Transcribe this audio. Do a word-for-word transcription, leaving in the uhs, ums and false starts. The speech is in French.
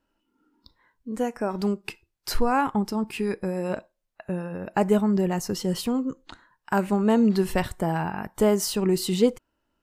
D'accord, donc toi, en tant que euh, euh, adhérente de l'association, avant même de faire ta thèse sur le sujet,